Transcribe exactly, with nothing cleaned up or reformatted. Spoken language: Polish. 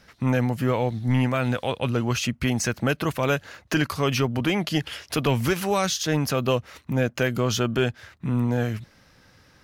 mówiła o minimalnej odległości pięćset metrów, ale tylko chodzi o budynki. Co do wywłaszczeń, co do tego, żeby